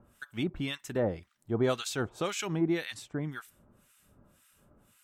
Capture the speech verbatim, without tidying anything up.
V P N today. You'll be able to surf social media and stream your